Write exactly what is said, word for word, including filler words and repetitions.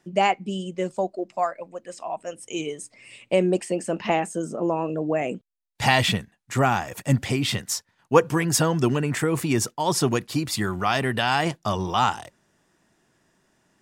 that be the focal part of what this offense is and mixing some passes along the way. Passion, drive, and patience. What brings home the winning trophy is also what keeps your ride or die alive.